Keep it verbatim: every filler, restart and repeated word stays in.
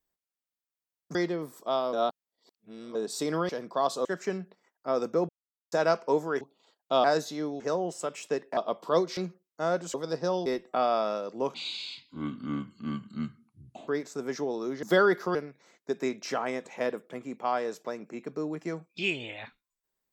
creative uh, uh, scenery and cross description. Uh, the billboard set up over uh, as you hill, such that uh, approaching uh, just over the hill, it uh, looks creates the visual illusion. Very correct that the giant head of Pinkie Pie is playing peekaboo with you. Yeah.